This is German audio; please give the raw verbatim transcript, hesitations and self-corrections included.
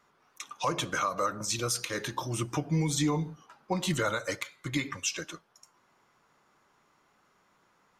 Heute beherbergen sie das Käthe-Kruse-Puppenmuseum und die Werner-Egk-Begegnungsstätte.